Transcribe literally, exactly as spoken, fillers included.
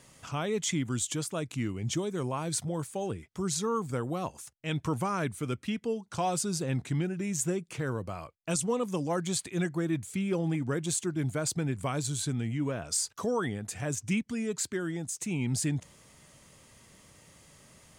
High achievers just like you enjoy their lives more fully, preserve their wealth, and provide for the people, causes, and communities they care about. As one of the largest integrated fee-only registered investment advisors in the U S, Corient has deeply experienced teams in